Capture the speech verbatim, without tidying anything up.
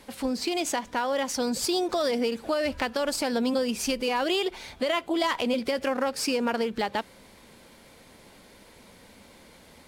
Funciones hasta ahora son cinco, desde el jueves catorce al domingo diecisiete de abril, Drácula en el Teatro Roxy de Mar del Plata.